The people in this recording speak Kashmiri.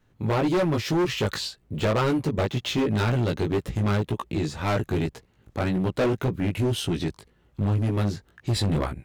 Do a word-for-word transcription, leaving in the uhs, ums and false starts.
واریاہ مشہوٗر شخص، جوان تہٕ بچہٕ چھِ نعرٕ لگٲوِتھ حمایتُک اظہار کٔرِتھ پنٕنۍ مُتعلقہٕ ویڈیو سوٗزِتھ مُہِمہِ منٛز حصہٕ نِوان۔